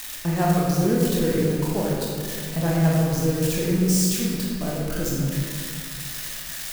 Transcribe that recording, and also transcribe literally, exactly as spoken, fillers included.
I have observed her in the court, and I have observed her in the street by the prison.